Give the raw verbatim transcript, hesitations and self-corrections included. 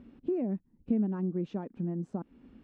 "Here!" came an angry shout from inside.